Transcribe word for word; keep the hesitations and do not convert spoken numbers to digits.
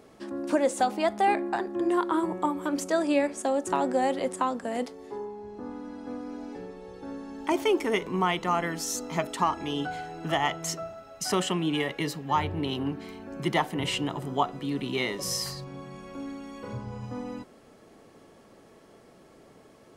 Put a selfie out there? Uh, no, oh, I'm still here, so it's all good, it's all good. I think that my daughters have taught me that social media is widening the definition of what beauty is.